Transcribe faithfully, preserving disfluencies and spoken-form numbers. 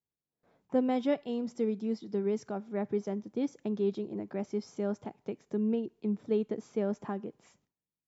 the measure aims to reduce the risk of representatives engaging in aggressive sales tactics to meet inflated sales targets